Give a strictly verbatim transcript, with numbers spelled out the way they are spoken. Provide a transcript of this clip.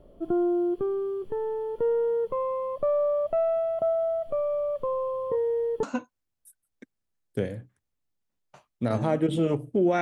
对，哪怕就是户外